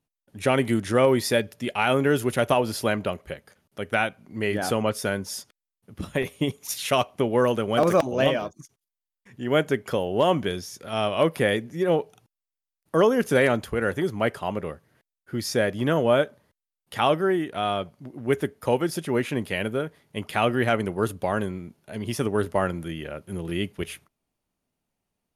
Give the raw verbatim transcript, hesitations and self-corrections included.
Johnny Gaudreau, he said the Islanders, which I thought was a slam dunk pick. Like that made yeah. so much sense. But he shocked the world and went that was to a Columbus. Layup. He went to Columbus. Uh, okay. You know, earlier today on Twitter, I think it was Mike Commodore, who said, you know what? Calgary, uh, with the COVID situation in Canada and Calgary having the worst barn in, I mean, he said the worst barn in the uh, in the league, which